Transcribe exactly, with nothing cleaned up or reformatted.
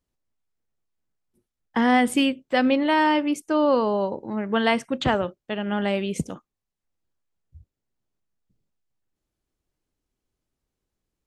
Ah, sí, también la he visto, bueno, la he escuchado, pero no la he visto.